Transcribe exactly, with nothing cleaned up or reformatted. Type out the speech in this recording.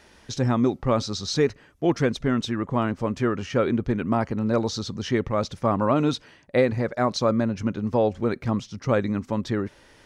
As to how milk prices are set, more transparency requiring Fonterra to show independent market analysis of the share price to farmer owners and have outside management involved when it comes to trading in Fonterra.